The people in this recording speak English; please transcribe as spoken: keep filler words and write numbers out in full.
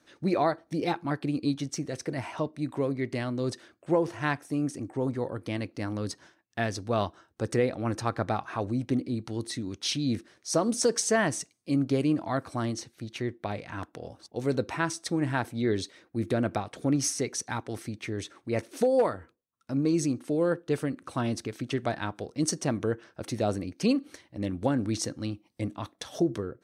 We are the app marketing agency that's going to help you grow your downloads, growth hack things, and grow your organic downloads as well. But today I want to talk about how we've been able to achieve some success in getting our clients featured by Apple. Over the past two and a half years, we've done about twenty-six Apple features. We had four amazing, four different clients get featured by Apple in September of two thousand eighteen, and then one recently in October